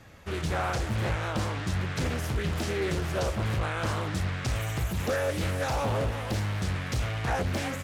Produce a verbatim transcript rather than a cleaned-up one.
You got it down, the bittersweet tears of a clown. Well, you know, at least